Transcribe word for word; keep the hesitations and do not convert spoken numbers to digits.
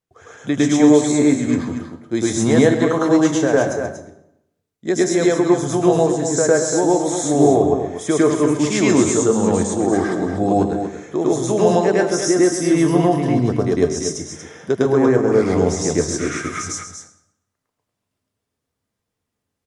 Для чего все эти пишут? То есть нет никакого читателя. Если я вдруг вздумал писать слово в слово все, что случилось со мной с прошлого года, то вздумал это вследствие внутренней потребности. До того я поражен всем свершившимся.